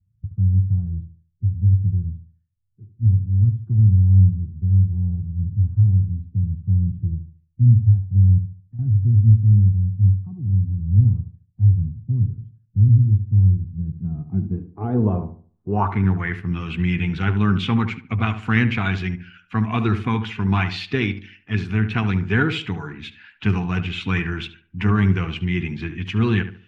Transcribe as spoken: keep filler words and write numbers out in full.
franchise executives, you know, what's going on with their world and, and how are these things going to impact them as business owners and, and probably even more as employers. Those are the stories that uh, that I love walking away from those meetings. I've learned so much about franchising from other folks from my state as they're telling their stories to the legislators during those meetings. It, it's really a,